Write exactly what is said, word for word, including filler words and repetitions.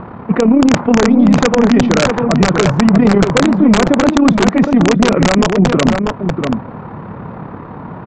накануне в половине десятого вечера, однако с заявлением в полицию мать обратилась только сегодня рано утром.